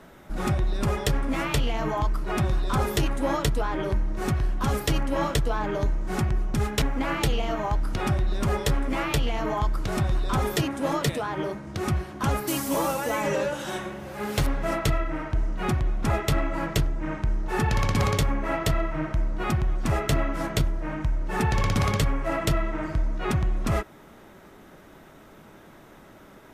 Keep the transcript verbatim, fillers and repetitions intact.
Nile walk, outfit wo dwalo, outfit wo dwalo. Nile walk, Nile walk, outfit wo dwalo, outfit wo dwalo.